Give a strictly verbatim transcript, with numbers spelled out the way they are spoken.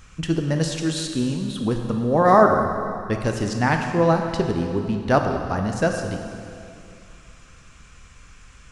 into the minister's schemes with the more ardor, because his natural activity would be doubled by necessity.